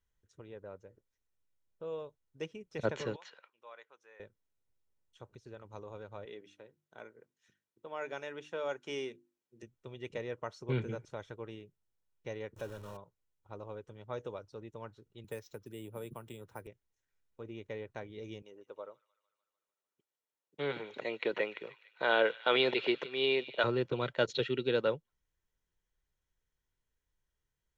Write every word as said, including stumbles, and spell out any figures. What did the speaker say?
ছড়িয়ে দেওয়া যায়। তো দেখি, চেষ্টা আচ্ছা করব। আচ্ছা। দোয়া রেখো যে সবকিছু যেন ভালোভাবে হয় এ বিষয়ে। আর তোমার গানের বিষয়েও আর কি, যে তুমি যে ক্যারিয়ার পার্সু হুম করতে হুম। যাচ্ছ, আশা করি ক্যারিয়ারটা যেন ভালোভাবে তুমি হয়তোবা, যদি তোমার ইন্টারেস্টটা যদি এইভাবেই কন্টিনিউ থাকে, ওইদিকে ক্যারিয়ারটা এগিয়ে এগিয়ে নিয়ে যেতে পারো। হুম হুম, থ্যাংক ইউ থ্যাংক ইউ। আর আমিও দেখি, তুমি তাহলে তোমার কাজটা শুরু করে দাও।